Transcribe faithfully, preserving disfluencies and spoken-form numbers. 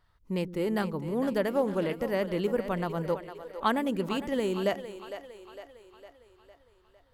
நேத்து நாங்க மூணு தடவை உங்க லெட்டரை டெலிவர் பண்ண வந்தோம், ஆனா நீங்க வீட்டுல இல்ல.